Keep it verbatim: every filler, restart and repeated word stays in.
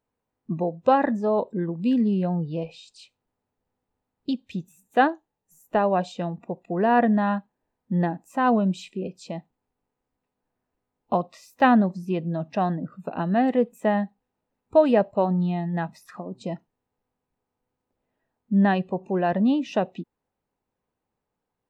bo bardzo lubili ją jeść. I pizza stała się popularna na całym świecie. Od Stanów Zjednoczonych w Ameryce po Japonię na wschodzie. Najpopularniejsza pizza